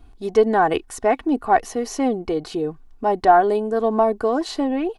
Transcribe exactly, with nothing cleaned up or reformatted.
You did not expect me quite so soon, did you, my darling little Margot, chérie?